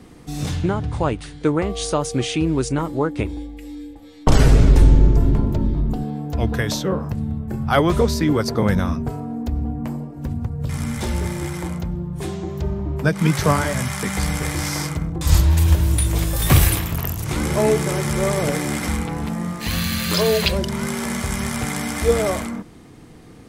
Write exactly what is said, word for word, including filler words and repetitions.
Not quite, the ranch sauce machine was not working. Okay, sir. I will go see what's going on. Let me try and fix this. Oh my god. Oh my god.